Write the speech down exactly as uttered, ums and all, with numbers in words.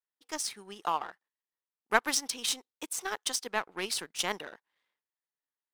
make us who we are. Representation, it's not just about race or gender.